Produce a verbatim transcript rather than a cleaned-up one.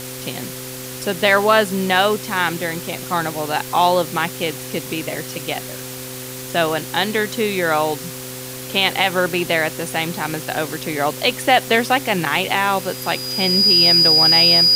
ten. So there was no time during Camp Carnival that all of my kids could be there together. So an under two-year-old can't ever be there at the same time as the over two-year-old, except there's like a night owl that's like ten p.m. to one a.m.